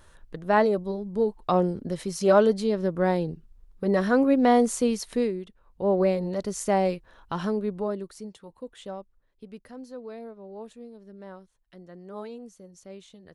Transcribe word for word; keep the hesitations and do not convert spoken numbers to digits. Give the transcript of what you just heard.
but valuable book on the physiology of the brain. When a hungry man sees food, or when, let us say, a hungry boy looks into a cook shop, he becomes aware of a watering of the mouth and annoying sensation at